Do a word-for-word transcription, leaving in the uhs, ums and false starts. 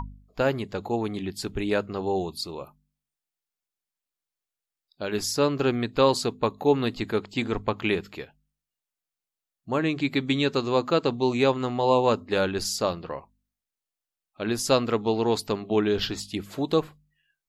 Тане такого нелицеприятного отзыва. Алессандро метался по комнате, как тигр по клетке. Маленький кабинет адвоката был явно маловат для Алессандро. Алессандро был ростом более шести футов,